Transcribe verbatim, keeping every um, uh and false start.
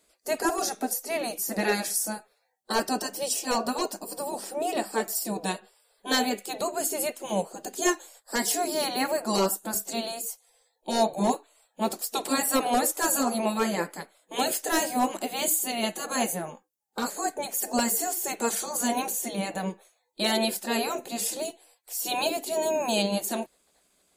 Ты кого же подстрелить собираешься? А тот отвечал: да вот в двух милях отсюда на ветке дуба сидит муха, так я хочу ей левый глаз прострелить. Ого! Ну так вступай за мной, сказал ему вояка, мы втроем весь свет обойдем. Охотник согласился и пошел за ним следом, и они втроем пришли к семи ветряным мельницам,